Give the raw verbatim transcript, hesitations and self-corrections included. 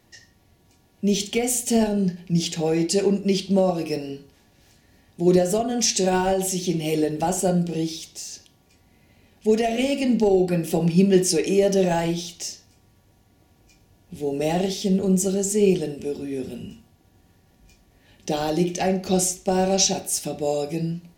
Nicht gestern, nicht heute und nicht morgen, wo der Sonnenstrahl sich in hellen Wassern bricht, wo der Regenbogen vom Himmel zur Erde reicht, wo Märchen unsere Seelen berühren. Da liegt ein kostbarer Schatz verborgen,